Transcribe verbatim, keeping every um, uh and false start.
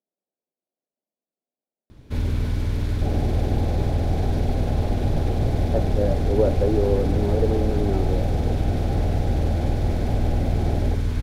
Eh certo, guarda, io non avrei mai immaginato.